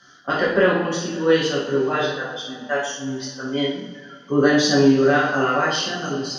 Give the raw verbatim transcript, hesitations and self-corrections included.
Aquest preu constitueix el preu base de l'esmentat subministrament, podent-se millorar a la baixa en el licitador.